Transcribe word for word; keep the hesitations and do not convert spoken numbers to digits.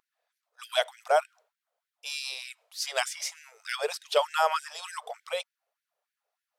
lo voy a comprar. Y sin así, sin haber escuchado nada más del libro, lo compré.